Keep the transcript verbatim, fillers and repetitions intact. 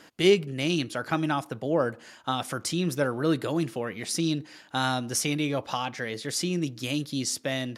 big names are coming off the board uh, for teams that are really going for it. You're seeing um, the San Diego Padres. You're seeing the Yankees spend